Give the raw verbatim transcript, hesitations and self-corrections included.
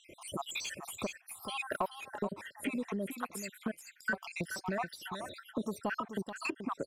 Viele